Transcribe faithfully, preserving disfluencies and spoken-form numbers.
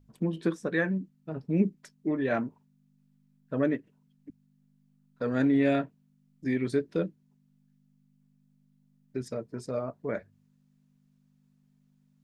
هتموت وتخسر يعني؟ هتموت، قول يا عم. تمانية. تمانية زيرو ستة تسعة تسعة واحد.